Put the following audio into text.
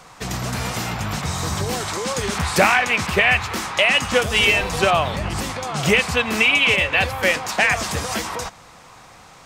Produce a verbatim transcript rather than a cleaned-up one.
Diving catch, edge of the end zone. Gets a knee in. That's fantastic.